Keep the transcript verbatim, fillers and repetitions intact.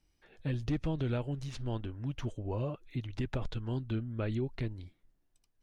Elle dépend de l'arrondissement de Moutourwa et du département de Mayo-Kani.